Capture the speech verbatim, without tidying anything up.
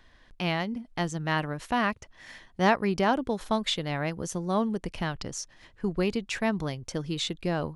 And, as a matter of fact, that redoubtable functionary was alone with the Countess, who waited trembling till he should go.